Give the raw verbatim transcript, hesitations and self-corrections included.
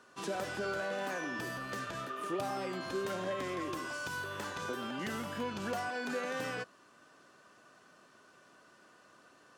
Tuckerland, flying through a haze, but you could blind it.